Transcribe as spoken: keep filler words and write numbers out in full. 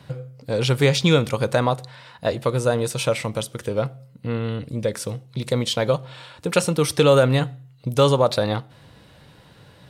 że wyjaśniłem trochę temat i pokazałem nieco szerszą perspektywę indeksu glikemicznego. Tymczasem to już tyle ode mnie. Do zobaczenia.